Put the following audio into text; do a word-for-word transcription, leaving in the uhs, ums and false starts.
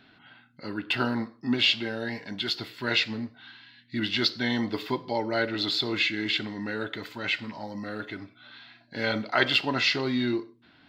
a return missionary and just a freshman. He was just named the Football Writers Association of America Freshman All-American. And I just want to show you